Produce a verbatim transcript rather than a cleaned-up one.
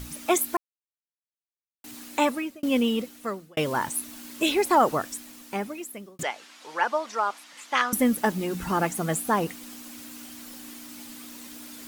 It's everything you need for way less. Here's how it works. Every single day, Rebel drops thousands of new products on the site